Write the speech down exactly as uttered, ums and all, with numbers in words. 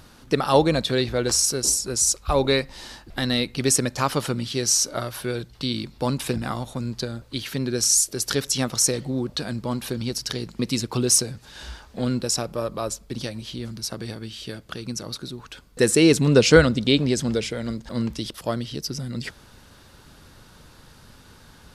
dem Auge natürlich, weil das, das, das Auge eine gewisse Metapher für mich ist, äh, für die Bond-Filme auch. Und äh, ich finde, das, das trifft sich einfach sehr gut, einen Bond-Film hier zu drehen mit dieser Kulisse. Und deshalb war, war, bin ich eigentlich hier und deshalb habe ich äh, Bregenz ausgesucht. Der See ist wunderschön und die Gegend hier ist wunderschön und, und ich freue mich, hier zu sein. Und ich